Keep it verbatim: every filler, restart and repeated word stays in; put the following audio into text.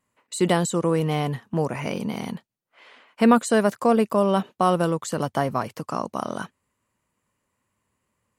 sydänsuruineen, murheineen. He maksoivat kolikolla, palveluksella tai vaihtokaupalla.